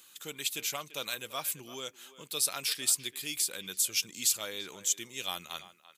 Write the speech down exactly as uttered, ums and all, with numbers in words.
kündigte Trump dann eine Waffenruhe und das anschließende Kriegsende zwischen Israel und dem Iran an.